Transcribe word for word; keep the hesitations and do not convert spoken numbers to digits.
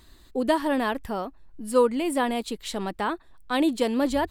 उदाहरणार्थ जोडले जाण्याची क्षमता आणि जन्मजात